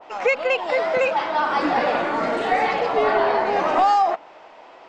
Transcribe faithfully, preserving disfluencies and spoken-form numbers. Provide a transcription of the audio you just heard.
Quickly, quickly.